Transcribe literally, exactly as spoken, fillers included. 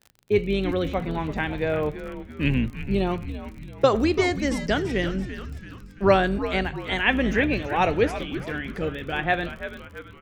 it being a really fucking long time ago, mm-hmm. you know. But we did this dungeon run, and and I've been drinking a lot of whiskey during COVID, but I haven't